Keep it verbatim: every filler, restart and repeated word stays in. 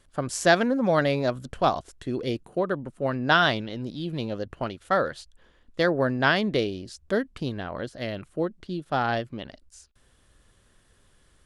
from seven in the morning of the twelfth to a quarter before nine in the evening of the twenty-first, there were nine days, thirteen hours, and forty-five minutes.